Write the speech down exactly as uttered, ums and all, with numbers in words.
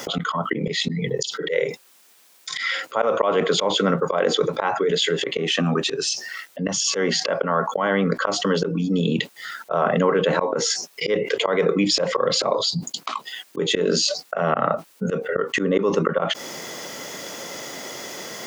thousand concrete masonry units per day. Pilot project is also going to provide us with a pathway to certification, which is a necessary step in our acquiring the customers that we need uh, in order to help us hit the target that we've set for ourselves, which is uh, the, to enable the production